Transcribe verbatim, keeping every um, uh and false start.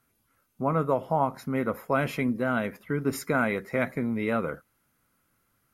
One of the Hawks made a flashing dive through the sky attacking the other.